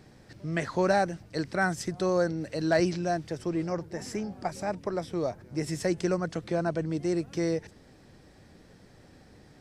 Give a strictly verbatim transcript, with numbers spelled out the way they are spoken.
mejorar el tránsito en, en la isla entre sur y norte sin pasar por la ciudad. dieciséis kilómetros que van a permitir que